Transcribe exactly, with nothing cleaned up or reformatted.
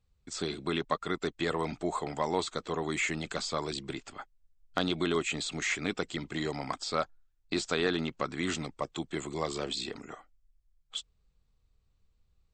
Лица их были покрыты первым пухом волос, которого еще не касалась бритва. Они были очень смущены таким приемом отца и стояли неподвижно, потупив глаза в землю.